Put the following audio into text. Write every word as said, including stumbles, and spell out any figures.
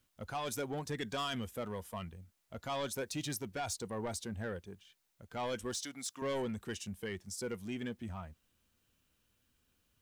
A college that won't take a dime of federal funding. A college that teaches the best of our Western heritage. A college where students grow in the Christian faith instead of leaving it behind.